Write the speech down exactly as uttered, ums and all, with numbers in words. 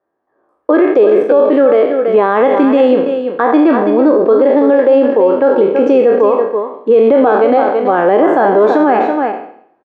ഒരു ടെലിസ്കോപ്പിലൂടെ വ്യാഴത്തിന്റെയും അതിന്റെ മൂന്ന് ഉപഗ്രഹങ്ങളുടെയും ഫോട്ടോ ക്ലിക്ക് ചെയ്തപ്പോൾ എന്റെ മകന് വളരെ സന്തോഷമായി.